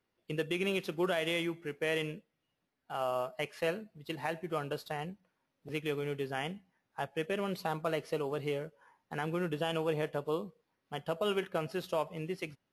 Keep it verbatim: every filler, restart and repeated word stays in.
In the beginning, it's a good idea you prepare in uh, Excel, which will help you to understand basically you're going to design. I prepare one sample Excel over here, and I'm going to design over here tuple. My tuple will consist of, in this